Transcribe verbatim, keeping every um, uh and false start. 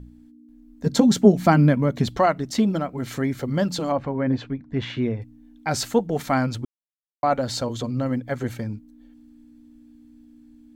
The TalkSport Fan Network is proudly teaming up with Free for Mental Health Awareness Week this year. As football fans, we pride ourselves on knowing everything.